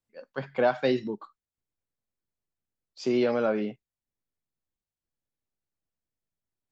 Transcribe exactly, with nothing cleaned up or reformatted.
pues crea Facebook. Sí, yo me la vi.